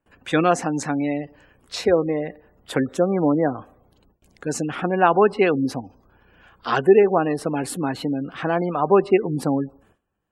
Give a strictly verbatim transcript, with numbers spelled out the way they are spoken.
변화산상의 체험의 절정이 뭐냐? 그것은 하늘 아버지의 음성, 아들에 관해서 말씀하시는 하나님 아버지의 음성을